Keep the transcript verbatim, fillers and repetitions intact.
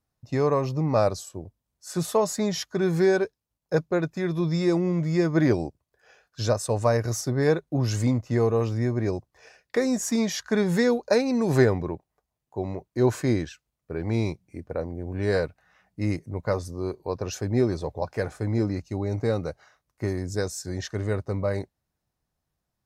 de euros de março. Se só se inscrever a partir do dia um de abril, já só vai receber os vinte euros de abril. Quem se inscreveu em novembro, como eu fiz para mim e para a minha mulher, e no caso de outras famílias, ou qualquer família que eu entenda, que quisesse inscrever também